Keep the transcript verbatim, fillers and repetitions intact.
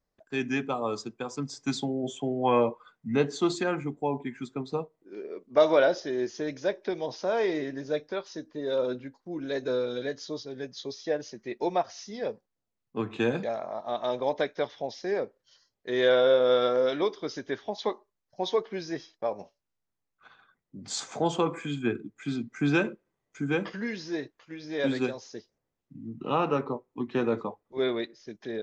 aidé par euh, cette personne. C'était son, son euh, aide sociale, je crois, ou quelque chose comme ça. Euh, bah voilà, c'est c'est exactement ça. Et les acteurs, c'était euh, du coup l'aide euh, l'aide so- l'aide sociale, c'était Omar Sy, Ok. qui est un, un- un grand acteur français. Et euh, l'autre, c'était François François Cluzet, pardon. François Pluvet. Plus, Pluset? Pluvet? Cluzet, Cluzet avec Pluset. un C. Ah, d'accord. Ok, d'accord. Oui, oui, c'était